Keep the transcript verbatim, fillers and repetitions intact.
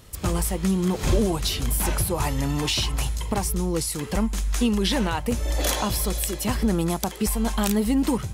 Спала с одним, ну, очень сексуальным мужчиной. Проснулась утром, и мы женаты. А в соцсетях на меня подписана Анна Винтур.